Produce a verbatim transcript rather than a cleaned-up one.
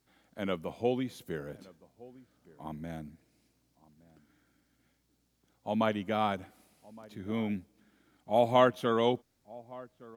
and of the Holy Spirit. Amen. Almighty God, to whom all hearts are open, all hearts are